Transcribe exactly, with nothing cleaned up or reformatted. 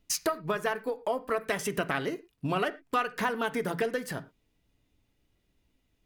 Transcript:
Stock बजारको अप्रत्याशितताले मलाई पर्खालमाथि धकेल्दैछ।